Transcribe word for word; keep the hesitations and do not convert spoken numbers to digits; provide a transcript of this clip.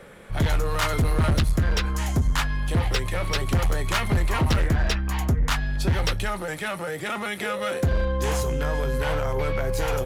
I got the rise on rise. Campaign, campaign, campaign, campaign, campaign. Check out my campaign, campaign, campaign, campaign. Did some numbers, then I went back to the